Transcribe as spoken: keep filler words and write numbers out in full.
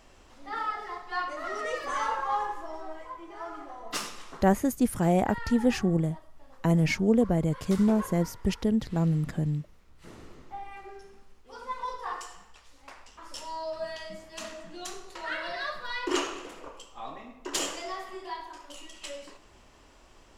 Das ist die Freie Aktive Schule, eine Schule, bei der Kinder selbstbestimmt lernen können.